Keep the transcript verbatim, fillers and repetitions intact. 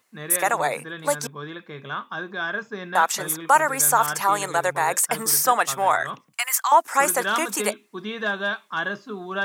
Get away. Like options, buttery soft Italian leather bags, and so much more. And it's all priced at fifty to